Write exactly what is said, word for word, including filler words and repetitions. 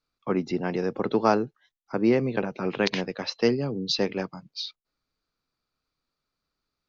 Originària de Portugal, havia emigrat al Regne de Castella un segle abans.